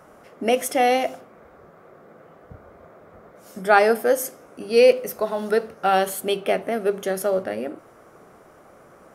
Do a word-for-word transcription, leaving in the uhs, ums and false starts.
Next है ड्रायोफिस, ये इसको हम विप स्नेक कहते हैं, विप जैसा होता है ये।